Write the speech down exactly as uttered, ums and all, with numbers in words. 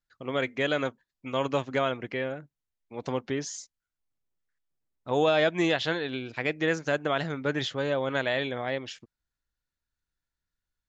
قال لهم يا رجاله انا النهارده في الجامعه الامريكيه في مؤتمر بيس. هو يا ابني عشان الحاجات دي لازم تقدم عليها من بدري شويه، وانا العيال اللي معايا مش